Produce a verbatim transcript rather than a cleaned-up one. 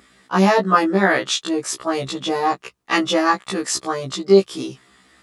I had my marriage to explain to Jack, and Jack to explain to Dickie.